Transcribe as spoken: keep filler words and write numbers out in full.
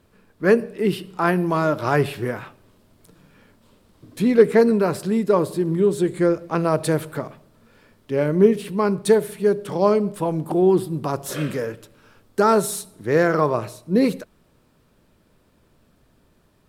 Wenn ich einmal reich wäre. Viele kennen das Lied aus dem Musical Anatevka. Der Milchmann Tefje träumt vom großen Batzen Geld. Das wäre was. Nicht